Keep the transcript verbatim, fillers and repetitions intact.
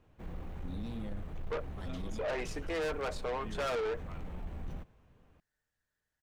Ahí sí tienes razón, Chávez.